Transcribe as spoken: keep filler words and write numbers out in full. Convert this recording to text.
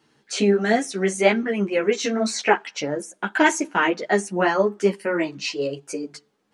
Tumors resembling the original structures are classified as well differentiated.